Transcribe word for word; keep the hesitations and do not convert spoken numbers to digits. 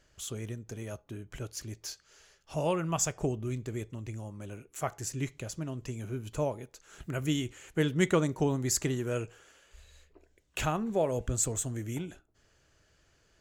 så är det inte det att du plötsligt har en massa kod och inte vet någonting om eller faktiskt lyckas med någonting överhuvudtaget. Men vi, väldigt mycket av den koden vi skriver kan vara open source som vi vill.